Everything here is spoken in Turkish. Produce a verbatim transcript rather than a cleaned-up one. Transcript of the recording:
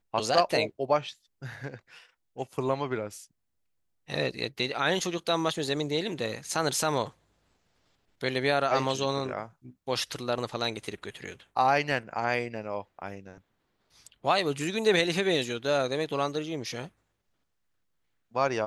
O Hatta o, zaten o baş o fırlama biraz. evet ya dedi, aynı çocuktan başlıyoruz emin değilim de sanırsam o. Böyle bir ara Aynı çocuktur Amazon'un ya. boş tırlarını falan getirip götürüyordu. Aynen aynen o. Aynen. Vay be düzgün de bir herife benziyordu ha. Demek dolandırıcıymış ha. Var ya